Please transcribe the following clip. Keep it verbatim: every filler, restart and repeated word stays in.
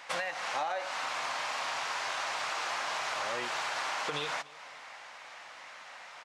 ね。はい。はい。本当に。